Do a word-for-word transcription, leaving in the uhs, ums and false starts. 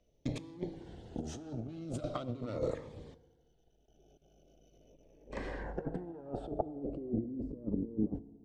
vos mises en demeure.